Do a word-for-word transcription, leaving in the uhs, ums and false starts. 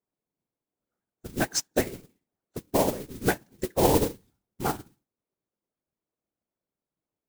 The next day, the boy met the old man.